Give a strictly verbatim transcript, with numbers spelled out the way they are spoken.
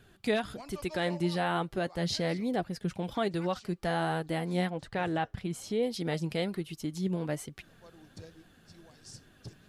cœur, t'étais quand même déjà un peu attaché à lui, d'après ce que je comprends, et de voir que ta dernière, en tout cas, l'appréciait, j'imagine quand même que tu t'es dit, bon, bah, c'est plus...